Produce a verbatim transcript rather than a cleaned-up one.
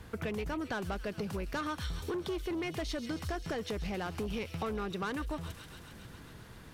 करने का मुतालबा करते हुए कहा, उनकी फिल्में तशद्दुद का कल्चर फैलाती हैं और नौजवानों को